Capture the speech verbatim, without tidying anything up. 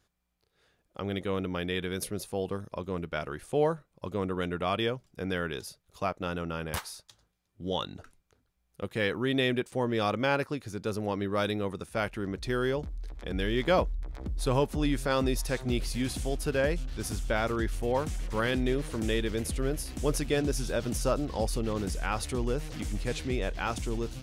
I'm going to go into my native instruments folder. I'll go into battery four. I'll go into rendered audio, and there it is, Clap nine oh nine X one. Okay, it renamed it for me automatically because it doesn't want me writing over the factory material, and there you go. So hopefully you found these techniques useful today. This is battery four, brand new from Native Instruments. Once again, this is Evan Sutton, also known as Astrolith. You can catch me at astrolith